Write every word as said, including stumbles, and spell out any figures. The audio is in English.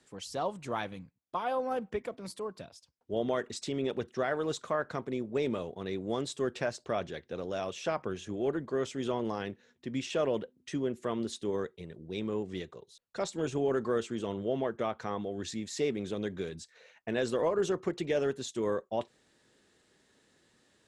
for self-driving buy online, pickup in store test. Walmart is teaming up with driverless car company Waymo on a one-store test project that allows shoppers who ordered groceries online to be shuttled to and from the store in Waymo vehicles. Customers who order groceries on Walmart dot com will receive savings on their goods, and as their orders are put together at the store, all